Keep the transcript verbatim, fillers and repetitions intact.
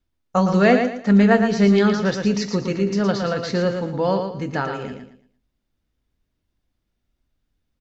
El duet també va dissenyar els vestits que utilitza la selecció de futbol d'Itàlia.